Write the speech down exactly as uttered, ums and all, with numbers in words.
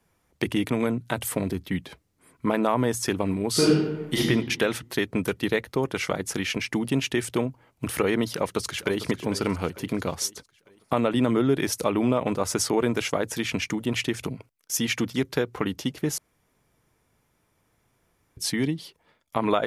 Begegnungen at Fondétude. Mein Name ist Silvan Moser. Ich bin stellvertretender Direktor der Schweizerischen Studienstiftung und freue mich auf das Gespräch mit unserem heutigen Gast. Annalina Müller ist Alumna und Assessorin der Schweizerischen Studienstiftung. Sie studierte Politikwissenschaft in Zürich am